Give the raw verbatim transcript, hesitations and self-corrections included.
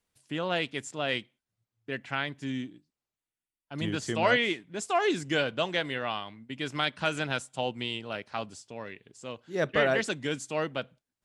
feel like it's like they're trying to. I mean, Do the story, much. the story is good. Don't get me wrong, because my cousin has told me like how the story is. So yeah, but there, I, there's a good story, but